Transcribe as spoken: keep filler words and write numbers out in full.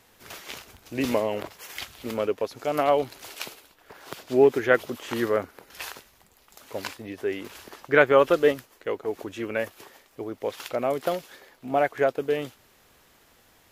limão, me manda para o próximo canal. O outro já cultiva, como se diz aí, graviola também, que é o que eu cultivo, né? Eu reposto no canal. Então, maracujá também.